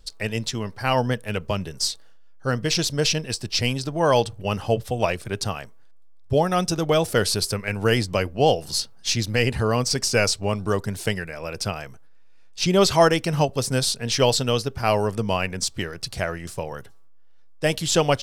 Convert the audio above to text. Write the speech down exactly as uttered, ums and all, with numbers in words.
and into empowerment and abundance. Her ambitious mission is to change the world one hopeful life at a time. Born onto the welfare system and raised by wolves, she's made her own success one broken fingernail at a time. She knows heartache and hopelessness, and she also knows the power of the mind and spirit to carry you forward. Thank you so much